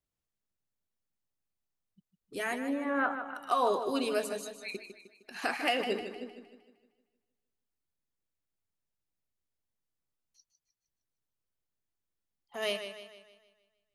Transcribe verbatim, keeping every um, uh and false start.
يعني اه قولي مثلا. هحاول. تمام.